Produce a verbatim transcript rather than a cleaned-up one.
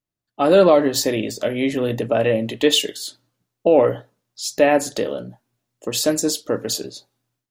Other larger cities are usually divided into districts, or "stadsdelen", for census purposes.